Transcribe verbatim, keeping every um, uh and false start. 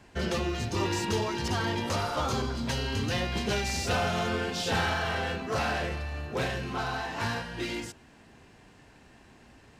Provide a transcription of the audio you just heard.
Those books, more time for fun. Let the sun shine bright when my happy